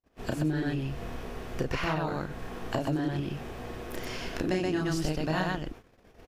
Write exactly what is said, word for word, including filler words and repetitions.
of money, the power of money. But make no mistake about it,